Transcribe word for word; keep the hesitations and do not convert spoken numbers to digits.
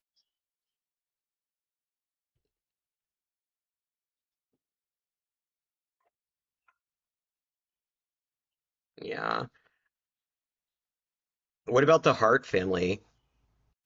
Yeah. What about the Hart family?